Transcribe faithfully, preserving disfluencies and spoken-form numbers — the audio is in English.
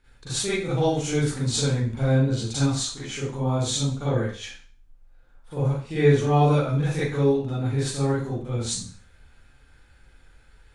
To speak the whole truth concerning Pen is a task which requires some courage, for he is rather a mythical than a historical person.